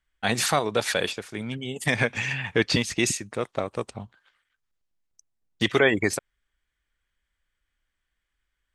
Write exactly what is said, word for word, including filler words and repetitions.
A gente falou da festa. Eu falei, menina, eu tinha esquecido total, total. E por aí,